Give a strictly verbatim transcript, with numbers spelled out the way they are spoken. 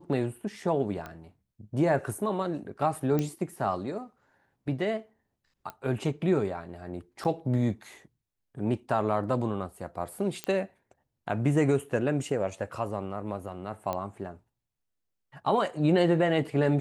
mevzusu şov yani. Diğer kısmı ama gaz lojistik sağlıyor. Bir de ölçekliyor yani. Hani çok büyük miktarlarda bunu nasıl yaparsın? İşte yani bize gösterilen bir şey var. İşte kazanlar, mazanlar falan filan. Ama yine de ben etkilenmiştim.